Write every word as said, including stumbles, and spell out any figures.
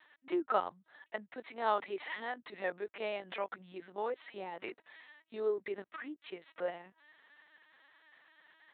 "Do come," and putting out his hand to her bouquet and dropping his voice, he added, "You will be the prettiest there."